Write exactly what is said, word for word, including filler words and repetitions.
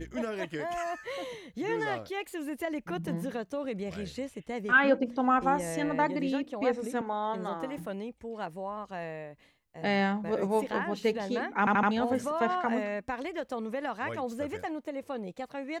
Une heure et quelques. Il y a une heure et quelques. Si vous étiez à l'écoute uhum. du retour, eh bien, ouais. Régis était avec ah, nous. Ah, eu tenho que tomar a vacina euh, da gripe essa semana. Ils nous ont téléphoné pour avoir... Euh, Euh, é, ben, vou, vou, tirage, vou ter que... Amanhã vai, vai ficar muito... Euh, parler de ton nouvel oracle. Ouais, on vous invite à nous téléphoner. quatre un huit